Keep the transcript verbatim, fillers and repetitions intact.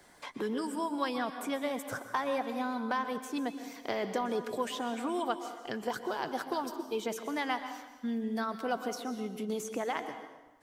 de nouveaux moyens terrestres, aériens, maritimes euh, dans les prochains jours. Vers quoi, vers quoi on se dirige? Est-ce qu'on a, la, on a un peu l'impression d'une escalade?